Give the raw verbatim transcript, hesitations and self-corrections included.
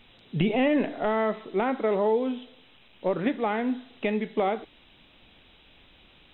The end of lateral hose or lip lines can be plugged